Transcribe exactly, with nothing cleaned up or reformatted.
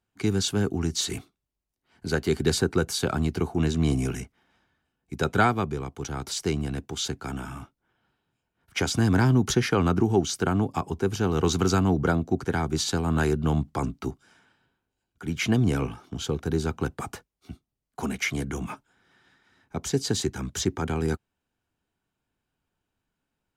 ve své ulici. Za těch deset let se ani trochu nezměnily. I ta tráva byla pořád stejně neposekaná. V časném ránu přešel na druhou stranu a otevřel rozvrzanou branku, která visela na jednom pantu. Klíč neměl, musel tedy zaklepat. Hm, konečně doma. A přece si tam připadal jako